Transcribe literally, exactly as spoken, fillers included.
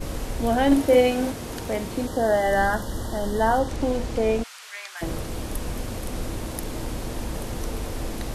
Mohan Singh, Quentin Pereira, and Lau Pu Singh.